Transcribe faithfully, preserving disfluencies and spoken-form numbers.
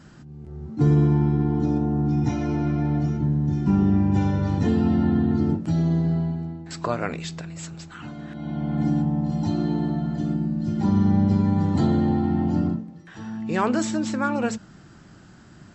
Skoro ništa nisam znala. I onda sam se malo ras...